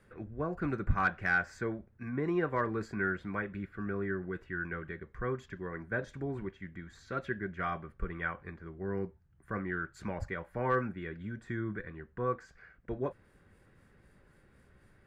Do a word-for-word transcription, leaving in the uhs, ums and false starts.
Welcome to the podcast. So many of our listeners might be familiar with your no-dig approach to growing vegetables, which you do such a good job of putting out into the world from your small-scale farm via YouTube and your books. But what